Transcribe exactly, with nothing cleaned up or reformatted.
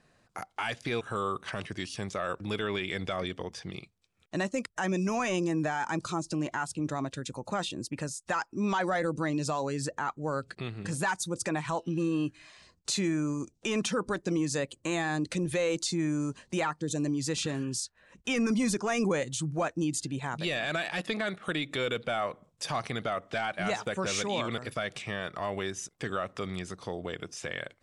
I feel her contributions are literally invaluable to me. And I think I'm annoying in that I'm constantly asking dramaturgical questions because that my writer brain is always at work because mm-hmm. that's what's going to help me to interpret the music and convey to the actors and the musicians in the music language what needs to be happening. Yeah, and I, I think I'm pretty good about talking about that aspect yeah, of it, sure. even if I can't always figure out the musical way to say it.